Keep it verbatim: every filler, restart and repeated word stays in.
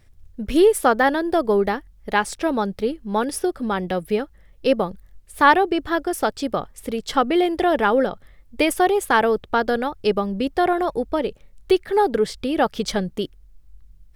ଭି ସଦାନନ୍ଦ ଗୌଡ଼ା, ରାଷ୍ଟ୍ରମନ୍ତ୍ରୀ ମନସୁଖ ମାଣ୍ଡବ୍ୟ ଏବଂ ସାର ବିଭାଗ ସଚିବ ଶ୍ରୀ ଛବିଳେନ୍ଦ୍ର ରାଉଳ ଦେଶରେ ସାର ଉତ୍ପାଦନ ଏବଂ ବିତରଣ ଉପରେ ତୀକ୍ଷ୍ଣ ଦୃଷ୍ଟି ରଖିଛନ୍ତି ।